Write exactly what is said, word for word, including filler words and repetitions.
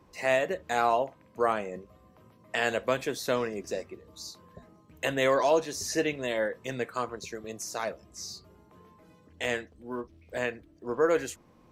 Ted, Al, Brian, and a bunch of Sony executives. And they were all just sitting there in the conference room in silence. And and Roberto just